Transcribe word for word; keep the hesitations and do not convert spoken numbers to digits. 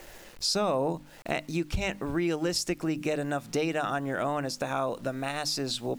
So uh, you can't realistically get enough data on your own as to how the masses will